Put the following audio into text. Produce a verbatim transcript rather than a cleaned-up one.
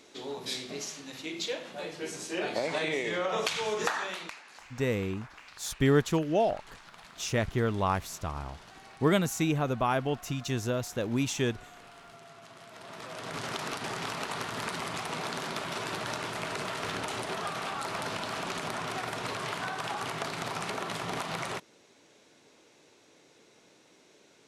You'll be this in the future. Thanks, Mister Thank, Thank you. you. Look forward to seeing. Day, spiritual walk. Check your lifestyle. We're going to see how the Bible teaches us that we should